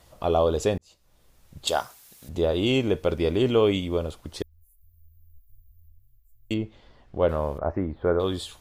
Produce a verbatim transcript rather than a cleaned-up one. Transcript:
a la adolescencia. Ya, de ahí le perdí el hilo y bueno, escuché, y bueno, así, Sweat Lodge